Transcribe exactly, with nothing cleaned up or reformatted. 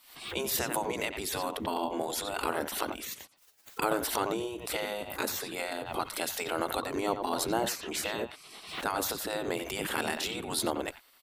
این سومین اپیزود با موضوع آرندخانی است. آرندخانی که از سوی پادکست ایران آکادمی بازنشر میشه توسط مهدی خلجی روزنامه.